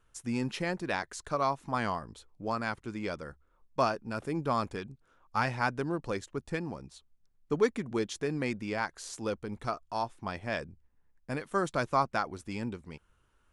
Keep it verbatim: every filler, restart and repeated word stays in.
The enchanted axe cut off my arms, one after the other, but, nothing daunted, I had them replaced with tin ones. The wicked witch then made the axe slip and cut off my head, and at first I thought that was the end of me.